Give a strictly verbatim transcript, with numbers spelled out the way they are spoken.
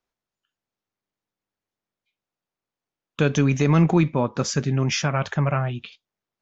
Dydw i ddim yn gwybod os ydyn nhw'n siarad Cymraeg.